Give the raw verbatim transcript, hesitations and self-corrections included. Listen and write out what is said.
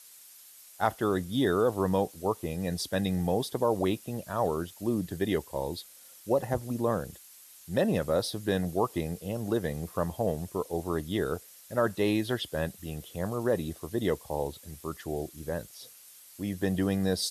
After a year of remote working and spending most of our waking hours glued to video calls, what have we learned? Many of us have been working and living from home for over a year, and our days are spent being camera ready for video calls and virtual events. We've been doing this